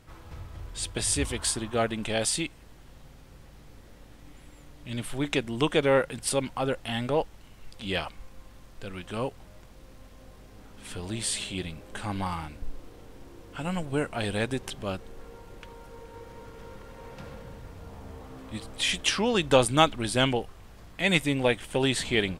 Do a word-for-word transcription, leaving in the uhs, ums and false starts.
specifics regarding Cassie. And if we could look at her in some other angle, yeah, there we go. Felice Heating, come on. I don't know where I read it, but it, she truly does not resemble anything like Felice Heating.